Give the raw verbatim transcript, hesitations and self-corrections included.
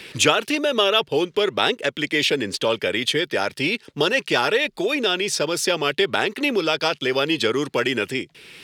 જ્યારથી મેં મારા ફોન પર બેંક એપ્લિકેશન ઇન્સ્ટોલ કરી છે ત્યારથી મને ક્યારેય કોઈ નાની સમસ્યા માટે બેંકની મુલાકાત લેવાની જરૂર પડી નથી.